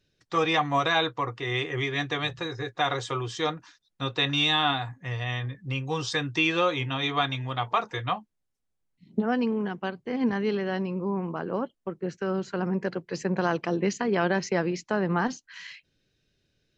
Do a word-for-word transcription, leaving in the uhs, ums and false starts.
victoria moral, porque evidentemente esta resolución no tenía eh, ningún sentido y no iba a ninguna parte, ¿no? No va a ninguna parte, nadie le da ningún valor, porque esto solamente representa a la alcaldesa y ahora se ha visto además